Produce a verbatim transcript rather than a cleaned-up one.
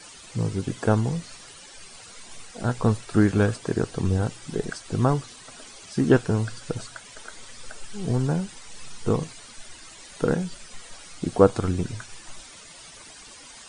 nos dedicamos a construir la estereotomía de este mouse. Si ya tenemos estas una, dos, tres y cuatro líneas.